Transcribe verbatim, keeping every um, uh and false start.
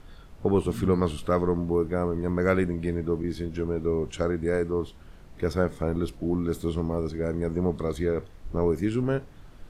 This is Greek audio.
Όπως ο φίλος μας ο Σταύρο που έκαμε μια μεγάλη την κινητοποίηση και με το Charity Idols, πιάσαμε φανέλες που όλες τις ομάδες έκαναν μια δημοπρασία να βοηθήσουμε.